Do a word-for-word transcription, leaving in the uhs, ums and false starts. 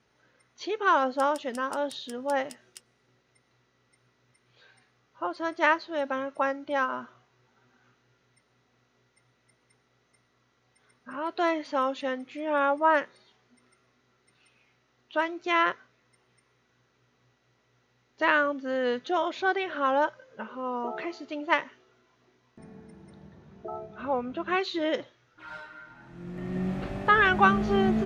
起跑的时候选到二十位，后车加速也把它关掉。然后对手选 G R 一 专家，这样子就设定好了，然后开始竞赛。然后我们就开始，当然光是